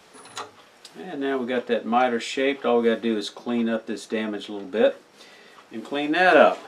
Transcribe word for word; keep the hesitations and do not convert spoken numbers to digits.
And now we got that miter shaped. All we got to do is clean up this damage a little bit and clean that up.